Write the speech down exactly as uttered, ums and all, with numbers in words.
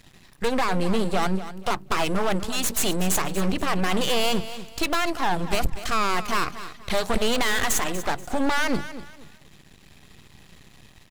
เรื่องราวนี้เนี่ยย้อนกลับไปเมื่อวันที่สิบสี่เมษายนที่ผ่านมานี่เองที่บ้านของเบธคาร์ค่ะเธอคนนี้นะอาศัยอยู่กับคู่หมั่น